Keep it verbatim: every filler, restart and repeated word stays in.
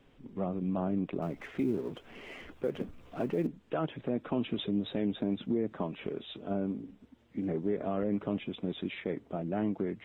rather mind-like field. But I don't doubt if they're conscious in the same sense we're conscious. Um, you know, we, our own consciousness is shaped by language,